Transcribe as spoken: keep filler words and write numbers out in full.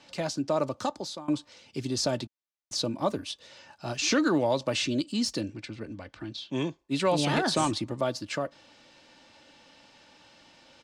podcast and thought of a couple songs if you decide to some others. Uh, Sugar Walls by Sheena Easton, which was written by Prince. Mm-hmm. These are also yes. hit songs. He provides the chart.